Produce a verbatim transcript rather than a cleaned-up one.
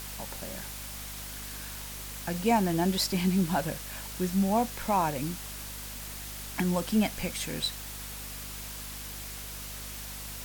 I'll play her. Again, an understanding mother. With more prodding and looking at pictures,